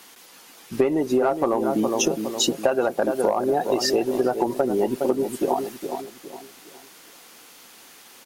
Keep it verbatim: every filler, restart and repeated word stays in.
Venne girato a Long Beach, città della California e sede della compagnia di produzione.